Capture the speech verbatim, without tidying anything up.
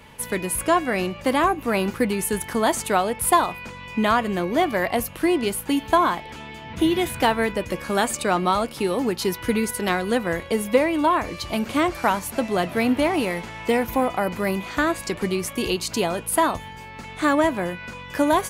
for discovering that our brain produces cholesterol itself, not in the liver as previously thought. He discovered that the cholesterol molecule which is produced in our liver is very large and can't cross the blood-brain barrier. Therefore, our brain has to produce the H D L itself. However, cholesterol